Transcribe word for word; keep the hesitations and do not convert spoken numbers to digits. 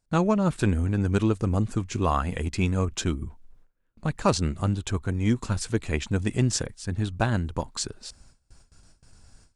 Now one afternoon in the middle of the month of July eighteen oh two, my cousin undertook a new classification of the insects in his bandboxes.